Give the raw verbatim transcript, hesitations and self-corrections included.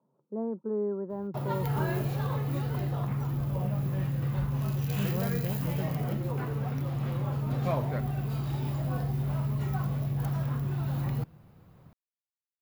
Lay blue with M forty. Oh, okay.